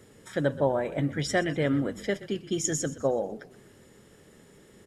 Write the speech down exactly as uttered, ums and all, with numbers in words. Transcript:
for the boy and presented him with fifty pieces of gold.